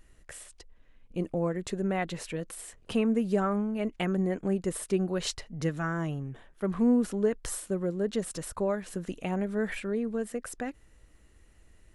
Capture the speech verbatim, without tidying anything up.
Next, in order to the magistrates, came the young and eminently distinguished divine, from whose lips the religious discourse of the anniversary was expected.